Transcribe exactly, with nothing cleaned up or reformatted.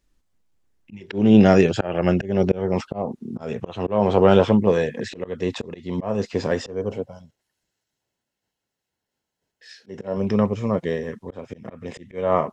Ni tú ni nadie, o sea, realmente que no te reconozca nadie. Por ejemplo, vamos a poner el ejemplo de, es que lo que te he dicho, Breaking Bad, es que ahí se ve perfectamente. Es literalmente una persona que, pues al fin, al principio era